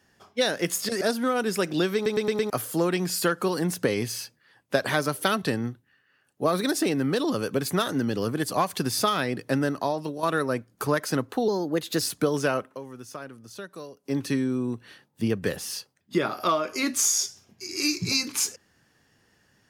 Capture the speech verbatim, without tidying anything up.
Yeah, it's just, Esmeralda is like living a floating circle in space that has a fountain. Well, I was going to say in the middle of it, but it's not in the middle of it. It's off to the side, and then all the water like collects in a pool, which just spills out over the side of the circle into the abyss. Yeah, uh, it's it's